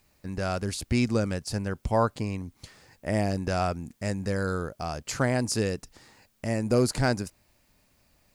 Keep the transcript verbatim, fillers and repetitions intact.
and uh, their speed limits and their parking and um, and their uh, transit and those kinds of